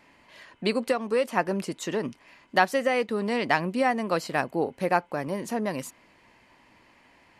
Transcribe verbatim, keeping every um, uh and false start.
미국 정부의 자금 지출은 납세자의 돈을 낭비하는 것이라고 백악관은 설명했습니다.